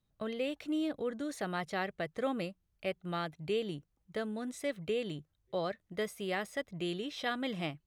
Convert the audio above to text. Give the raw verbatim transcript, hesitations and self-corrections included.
उल्लेखनीय उर्दू समाचार पत्रों में एतमाद डेली, द मुंसिफ डेली और द सियासत डेली शामिल हैं।